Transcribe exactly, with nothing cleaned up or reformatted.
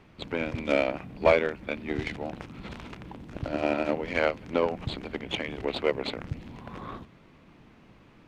It's been uh, lighter than usual. Uh, we have no significant changes whatsoever, sir.